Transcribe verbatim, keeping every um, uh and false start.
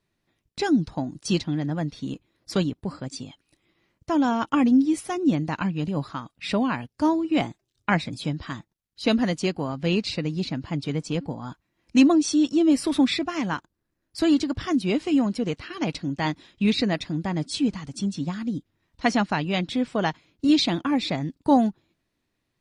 正统继承人的问题，所以不和解。到了二零一三年的二月六号，首尔高院二审宣判，宣判的结果维持了一审判决的结果。李梦溪因为诉讼失败了，所以这个判决费用就得他来承担，于是呢承担了巨大的经济压力。他向法院支付了一审、二审共